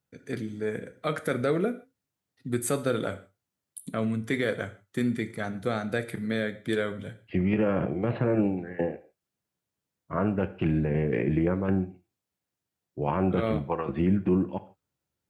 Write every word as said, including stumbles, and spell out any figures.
ال- اكتر دولة بتصدر القهوة او منتجة القهوة، تنتج عندها عندها كمية كبيرة أوي من القهوة. كبيرة مثلا. آه، عندك ال- اليمن، وعندك اه. البرازيل، دول